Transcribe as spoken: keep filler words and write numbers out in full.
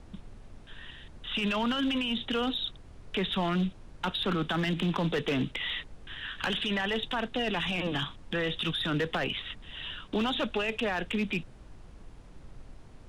sino unos ministros que son absolutamente incompetentes. Al final es parte de la agenda de destrucción de país. Uno se puede quedar criticando